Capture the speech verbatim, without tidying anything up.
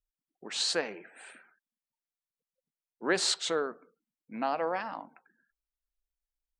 We're safe. Risks are not around.